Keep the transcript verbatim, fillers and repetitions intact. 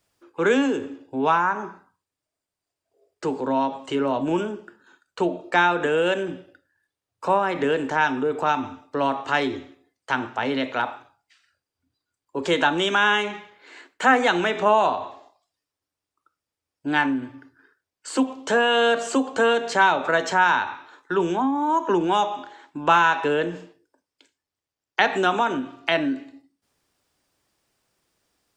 หรือวางทุกรอบที่ล้อหมุนทุกก้าวเดินขอให้เดินทางด้วยความปลอดภัยทั้งไปและกลับโอเคตามนี้ไหมถ้ายังไม่พองั้นสุขเถิดสุขเถิดชาวประชาลุงงอกลุงงอกบาเกิน abnormal and